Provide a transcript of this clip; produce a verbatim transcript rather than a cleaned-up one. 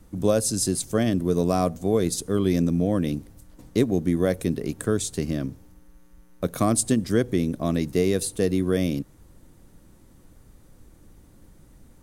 who blesses his friend with a loud voice early in the morning, it will be reckoned a curse to him, a constant dripping on a day of steady rain.